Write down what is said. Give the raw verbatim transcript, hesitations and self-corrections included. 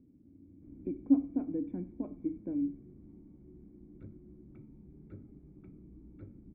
It clogs up the transport system.